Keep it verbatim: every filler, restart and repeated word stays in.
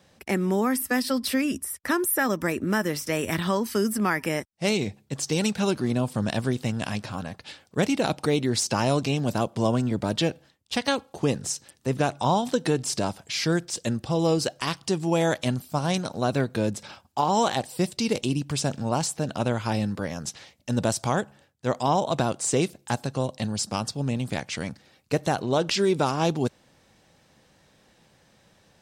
and more special treats. Come celebrate Mother's Day at Whole Foods Market. Hey, it's Danny Pellegrino from Everything Iconic. Ready to upgrade your style game without blowing your budget? Check out Quince. They've got all the good stuff, shirts and polos, activewear, and fine leather goods, all at fifty to eighty percent less than other high-end brands. And the best part? They're all about safe, ethical, and responsible manufacturing. Get that luxury vibe with